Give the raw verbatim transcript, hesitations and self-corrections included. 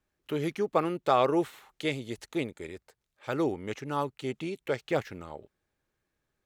تُہۍ ہیٚکِو پنُن تعارُف کینٛہہ یِتھ کٔنۍ کٔرِتھ، ہیلو مےٚ چھُ ناو کیٹی، تۄہہِ کیٚا چھُ ناو؟